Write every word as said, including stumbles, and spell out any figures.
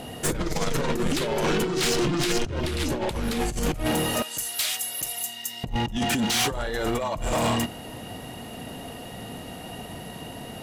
You can try a lot.